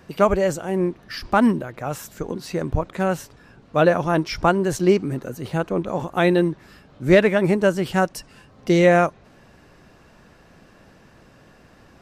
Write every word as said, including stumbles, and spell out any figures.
Ich glaube, der ist ein spannender Gast für uns hier im Podcast, weil er auch ein spannendes Leben hinter sich hat und auch einen Werdegang hinter sich hat, der